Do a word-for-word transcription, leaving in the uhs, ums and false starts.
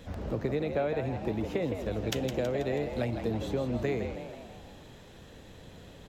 Lo que tiene que haber es inteligencia, lo que tiene que haber es la intención de...